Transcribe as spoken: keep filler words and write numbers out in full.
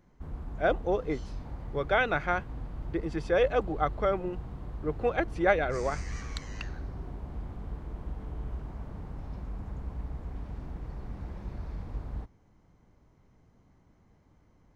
M O H wɔ Ghana ha de nhyehyɛe agu akwan mu reko atia yarewa.